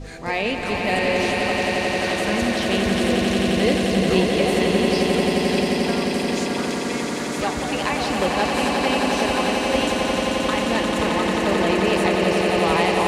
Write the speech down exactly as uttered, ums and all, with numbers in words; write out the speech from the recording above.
right? Because time changes this weekend. Yeah, I think I should look up these things, but honestly, I'm not so lady. I just rely on